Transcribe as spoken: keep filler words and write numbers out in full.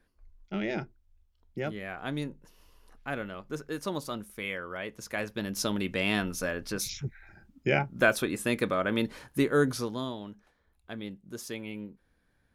Oh yeah. Yep. Yeah. I mean, I don't know. This it's almost unfair, right? This guy's been in so many bands that it just yeah. That's what you think about. I mean, the Ergs alone. I mean, the singing